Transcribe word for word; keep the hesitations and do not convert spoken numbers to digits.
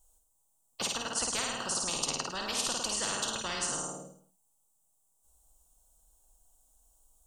Ich benutze gerne Kosmetik, aber nicht auf diese Art und Weise.